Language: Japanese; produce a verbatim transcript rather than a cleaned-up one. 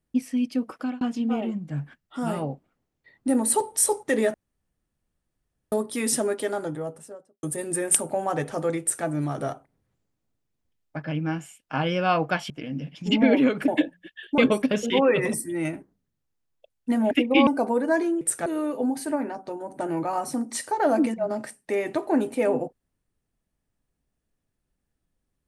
垂直から始めはい。るんだ。はい。わお。でも、そ、反ってるやつ、上級者向けなので、私はちょっと全然そこまでたどり着かず、まだ。わかります。あれはおかしいって言うんで、重も力 う、もう、もうおかしいすごいでと。すね。でも、すごいなんかボルダリング使う面白いなと思ったのが、その力だけじゃうんなくて、どこに手うんを置